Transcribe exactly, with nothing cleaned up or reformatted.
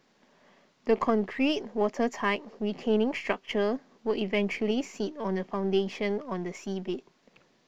the concrete watertight retaining structure will eventually sit on a foundation on the seabed